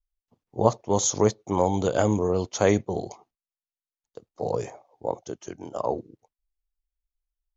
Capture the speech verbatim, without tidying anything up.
What was written on the emerald table? The boy wanted to know.